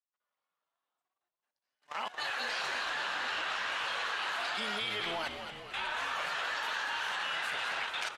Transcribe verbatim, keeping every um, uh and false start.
Wow. He needed one.